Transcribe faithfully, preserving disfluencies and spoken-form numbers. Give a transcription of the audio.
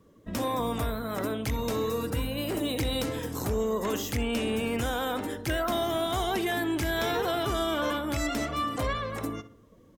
با من بودی خوش بینم به